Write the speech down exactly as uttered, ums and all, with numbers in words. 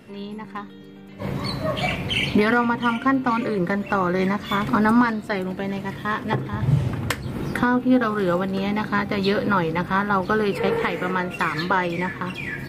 นี้นะคะเดี๋ยวเรามาทำขั้นตอนอื่นกันต่อเลยนะคะเอาน้ำมันใส่ลงไปในกระทะนะคะข้าวที่เราเหลือวันนี้นะคะจะเยอะหน่อยนะคะเราก็เลยใช้ไข่ประมาณสามใบนะคะ